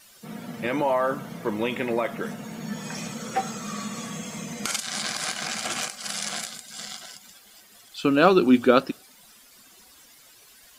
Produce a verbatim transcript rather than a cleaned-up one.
M R from Lincoln Electric. So now that we've got the